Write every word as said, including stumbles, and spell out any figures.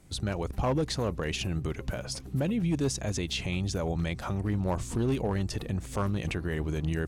was met with public celebration in Budapest. Many view this as a change that will make Hungary more freely oriented and firmly integrated within European